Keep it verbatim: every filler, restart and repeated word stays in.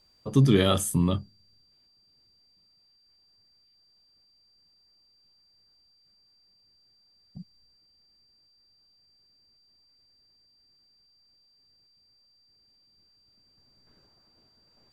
Tatlı duruyor aslında.